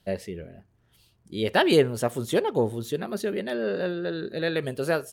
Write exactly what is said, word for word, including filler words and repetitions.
decir, ¿verdad? Y está bien, o sea, funciona como funciona demasiado bien el, el, el elemento. O sea,